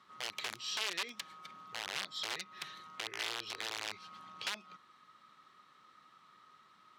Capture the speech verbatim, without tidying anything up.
I can see, well not see, there is a pump